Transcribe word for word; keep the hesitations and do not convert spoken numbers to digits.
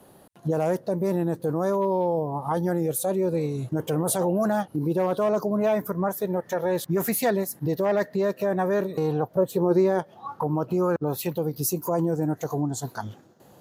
Y a la vez también en este nuevo año aniversario de nuestra hermosa comuna, invitamos a toda la comunidad a informarse en nuestras redes y oficiales de todas las actividades que van a haber en los próximos días con motivo de los ciento veinticinco años de nuestra comuna San Carlos.